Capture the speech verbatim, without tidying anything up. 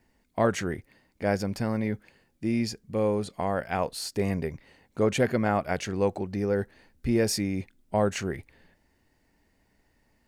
Archery. Guys, I'm telling you, these bows are outstanding. Go check them out at your local dealer, P S E Archery.